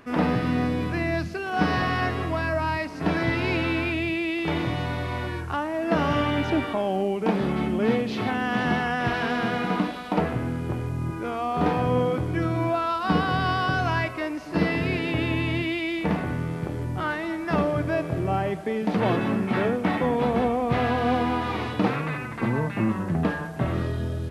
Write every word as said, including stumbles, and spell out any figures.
This land where I sleep, I long to hold an English hand. Though through all I can see, I know that life is wonderful.